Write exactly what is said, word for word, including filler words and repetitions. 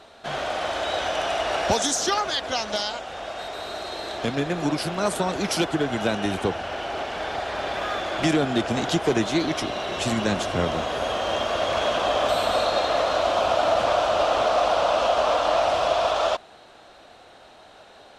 Pozisyon ekranda. Emre'nin vuruşundan sonra üç rakibe birden dedi top. Bir öndekini, iki kaleciyi üç çizgiden çıkardı.